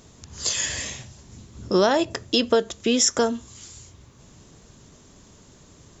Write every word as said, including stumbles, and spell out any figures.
лайк и подписка.